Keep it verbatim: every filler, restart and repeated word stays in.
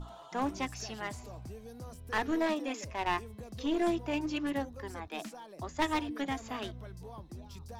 到着します。危ないですから、黄色い点字ブロックまでお下がりください。